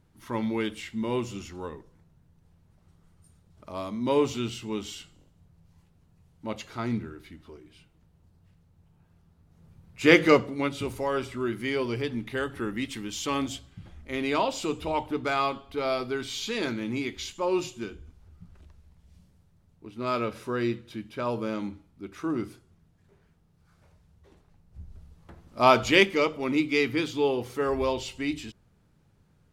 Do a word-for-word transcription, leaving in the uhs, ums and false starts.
from which Moses wrote. Uh, Moses was much kinder, if you please. Jacob went so far as to reveal the hidden character of each of his sons, and he also talked about uh, their sin, and he exposed it. Was not afraid to tell them the truth. Uh, Jacob, when he gave his little farewell speech,